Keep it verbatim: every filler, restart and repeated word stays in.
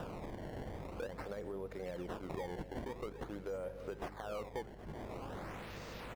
And tonight we're looking at issues on through the, the childhood